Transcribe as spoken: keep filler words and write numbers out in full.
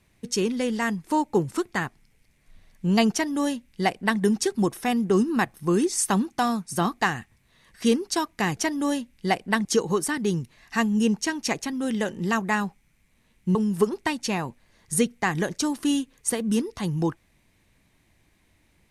cơ chế lây lan vô cùng phức tạp. Ngành chăn nuôi lại đang đứng trước một phen đối mặt với sóng to gió cả, khiến cho cả chăn nuôi lại đang triệu hộ gia đình, hàng nghìn trang trại chăn nuôi lợn lao đao. Không vững tay chèo, dịch tả lợn châu Phi sẽ biến thành một